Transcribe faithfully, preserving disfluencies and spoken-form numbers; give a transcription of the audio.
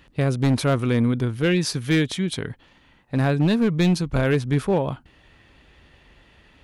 He has been traveling with a very severe tutor and has never been to Paris before.